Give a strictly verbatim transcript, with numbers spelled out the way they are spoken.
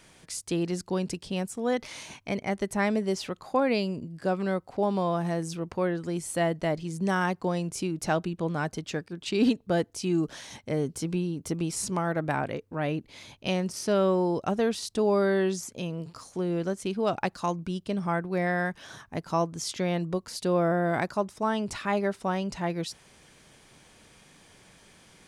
State is going to cancel it. And at the time of this recording, Governor Cuomo has reportedly said that he's not going to tell people not to trick or treat, but to uh, to be to be smart about it, right? And so other stores include, let's see, who else? I called Beacon Hardware, I called the Strand Bookstore, I called Flying Tiger, Flying Tiger